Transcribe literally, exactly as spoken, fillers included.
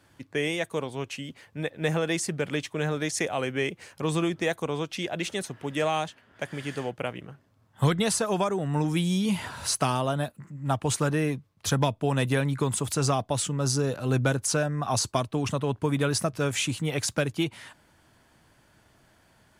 ty jako rozhodčí, ne, nehledej si berličku, nehledej si alibi, rozhoduj ty jako rozhodčí a když něco poděláš, tak my ti to opravíme. Hodně se o VARu mluví, stále ne, naposledy třeba po nedělní koncovce zápasu mezi Libercem a Spartou, už na to odpovídali snad všichni experti.